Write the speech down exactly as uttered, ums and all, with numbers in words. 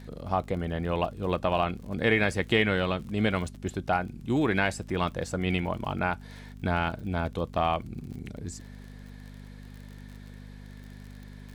hakeminen, jolla, jolla tavallaan on erinäisiä keinoja, joilla nimenomaan pystytään juuri näissä tilanteissa minimoimaan nämä, nämä, nämä tuota,